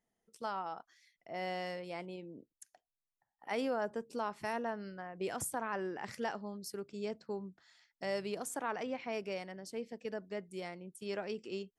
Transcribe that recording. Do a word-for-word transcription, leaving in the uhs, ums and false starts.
تطلع آه يعني ايوه، تطلع فعلا بيأثر على اخلاقهم، سلوكياتهم، آه بيأثر على اي حاجة. يعني انا شايفة كده بجد. يعني انتي رأيك ايه؟